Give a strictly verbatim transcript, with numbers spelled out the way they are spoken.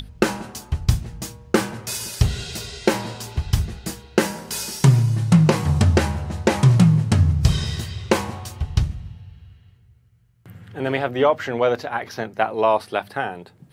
And then we have the option whether to accent that last left hand.